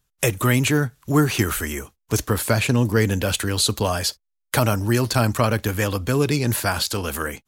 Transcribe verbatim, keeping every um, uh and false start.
At Grainger, we're here for you with professional-grade industrial supplies. Count on real-time product availability and fast delivery.